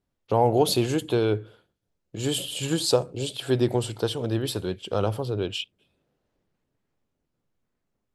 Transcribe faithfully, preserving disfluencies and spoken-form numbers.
Genre, en gros, c'est juste, euh, juste, juste ça. Juste, tu fais des consultations. Au début, ça doit être, à la fin, ça doit être chiant.